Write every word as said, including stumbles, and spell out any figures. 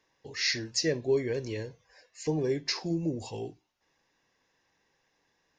始建国元年，封为初木侯。